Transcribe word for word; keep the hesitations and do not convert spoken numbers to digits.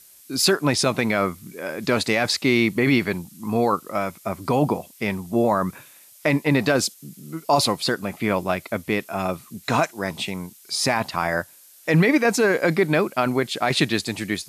certainly something of uh, Dostoevsky, maybe even more of, of Gogol in Warm. And, and it does also certainly feel like a bit of gut-wrenching satire. And maybe that's a, a good note on which I should just introduce